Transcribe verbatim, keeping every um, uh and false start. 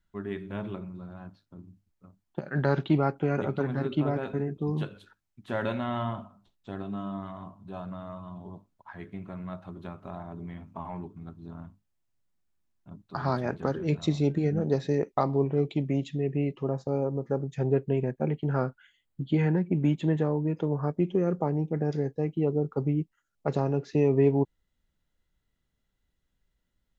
बड़े डर लगने लगा है आजकल तो। डर की बात तो यार, एक तो अगर मेरे डर को की बात करें तो। लगा च- चढ़ना चढ़ना जाना, वो हाइकिंग करना, थक जाता है आदमी, पाँव दुखने लग जाए। अब तो हाँ यार, पर झंझट है एक चीज ये भी है ना, साहब। जैसे आप बोल रहे हो कि बीच में भी थोड़ा सा मतलब झंझट नहीं रहता, लेकिन हाँ ये है ना कि बीच में जाओगे तो वहां भी तो यार पानी का डर रहता है कि अगर कभी अचानक से वेव